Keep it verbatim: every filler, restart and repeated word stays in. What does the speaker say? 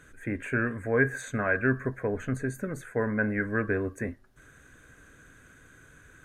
feature Voith-Schneider propulsion systems for maneuverability.